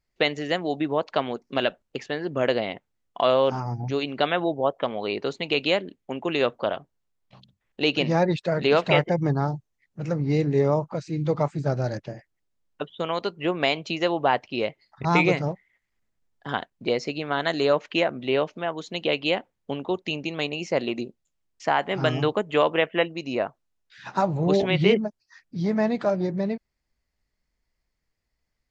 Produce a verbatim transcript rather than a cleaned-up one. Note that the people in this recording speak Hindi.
एक्सपेंसेस हैं वो भी बहुत कम हो, मतलब एक्सपेंसेस बढ़ गए हैं, और हाँ जो इनकम है वो बहुत कम हो गई है, तो उसने क्या किया, उनको ले ऑफ करा। लेकिन यार, स्टार्ट ले ऑफ कैसे, स्टार्टअप में ना, मतलब ये ले ऑफ का सीन तो काफी ज्यादा रहता है। अब सुनो तो, जो मेन चीज है वो बात की है। हाँ ठीक है। बताओ। हाँ, जैसे कि माना ले ऑफ किया, ले ऑफ में अब उसने क्या किया, उनको तीन तीन महीने की सैलरी दी, साथ में हाँ बंदों का जॉब रेफरल भी दिया। अब वो उसमें ये से मैं ये मैंने कहा, ये मैंने